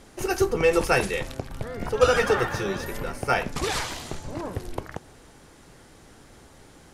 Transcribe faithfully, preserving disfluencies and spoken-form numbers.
それがちょっとめんどくさいんで、そこだけちょっと注意してください。